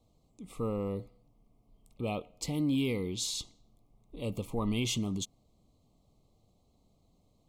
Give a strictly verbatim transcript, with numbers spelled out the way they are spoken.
for about ten years at the formation of the